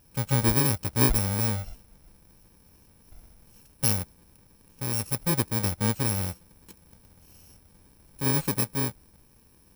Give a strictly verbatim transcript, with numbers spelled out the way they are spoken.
จริงๆเราก็อยากจะพูดอย่างนี้แต่เวลาเขาพูดกับเราแบบนี้ใช่ไหมเรารู้สึกว่า